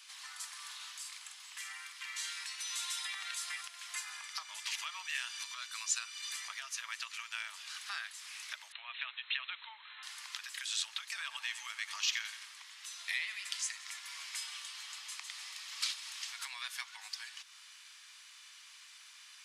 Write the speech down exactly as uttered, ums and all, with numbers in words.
Ah bah on tombe vraiment bien. Pourquoi? Comment ça? Regarde, c'est la voiture de l'honneur. Ah, ah bon, on pourra faire d'une pierre deux coups. Peut-être que ce sont eux qui avaient rendez-vous avec Raschke. Eh oui, qui sait? Comment on va faire pour rentrer?